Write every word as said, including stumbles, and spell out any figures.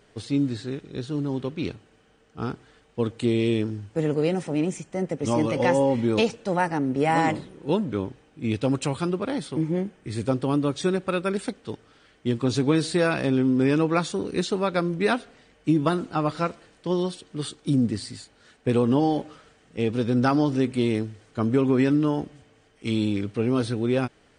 Los índices, eso es una utopía. ¿Ah? Porque... Pero el gobierno fue bien insistente, presidente no, Kast. Esto va a cambiar. Bueno, obvio. Y estamos trabajando para eso. Uh-huh. Y se están tomando acciones para tal efecto. Y en consecuencia, en el mediano plazo, eso va a cambiar y van a bajar todos los índices. Pero no eh, pretendamos de que cambió el gobierno y el problema de seguridad